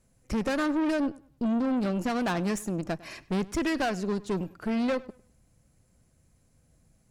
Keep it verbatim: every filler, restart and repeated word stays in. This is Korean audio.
대단한 훈련 운동 영상은 아니었습니다. 매트를 가지고 좀 근력